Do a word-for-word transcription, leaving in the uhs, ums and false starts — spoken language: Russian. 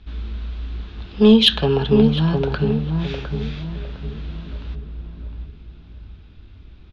Мишка мармеладка.